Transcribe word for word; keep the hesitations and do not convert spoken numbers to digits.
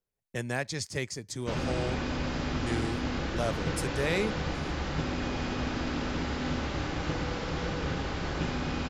And that just takes it to a whole new level. Today,